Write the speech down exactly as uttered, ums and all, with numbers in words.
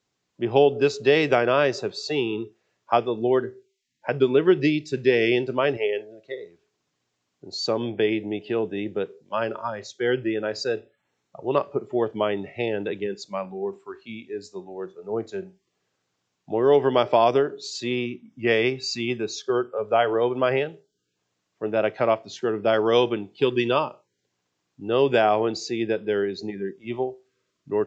Behold, this day thine eyes have seen how the Lord had delivered thee today into mine hand in the cave. And some bade me kill thee, but mine eye spared thee. And I said, I will not put forth mine hand against my Lord, for he is the Lord's anointed. Moreover, my father, see, yea, see the skirt of thy robe in my hand. For in that I cut off the skirt of thy robe and killed thee not. Know thou and see that there is neither evil nor